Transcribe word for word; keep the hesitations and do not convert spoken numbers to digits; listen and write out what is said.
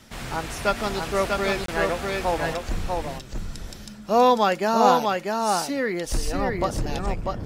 I'm stuck on this rope bridge and I don't, hold on, hold on. Oh my god, oh my god. Seriously, seriously, I don't button